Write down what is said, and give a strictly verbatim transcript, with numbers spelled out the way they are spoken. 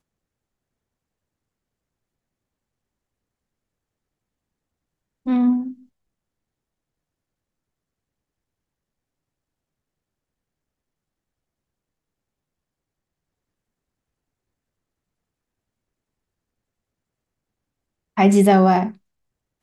嗯排挤在外。